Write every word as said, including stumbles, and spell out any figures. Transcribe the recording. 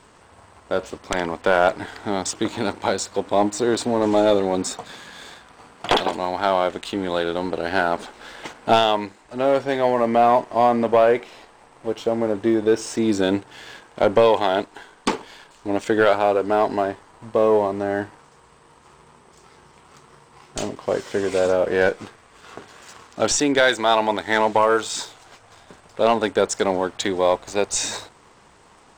that's the plan with that. Uh, speaking of bicycle pumps, there's one of my other ones. I don't know how I've accumulated them, but I have. Um, another thing I want to mount on the bike, which I'm going to do this season, I bow hunt. I want to figure out how to mount my bow on there. I haven't quite figured that out yet. I've seen guys mount them on the handlebars, but I don't think that's going to work too well because that's